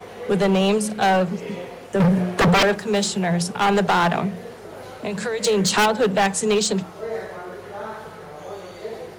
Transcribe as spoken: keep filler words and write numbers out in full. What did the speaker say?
with the names of the, the Board of Commissioners on the bottom, encouraging childhood vaccination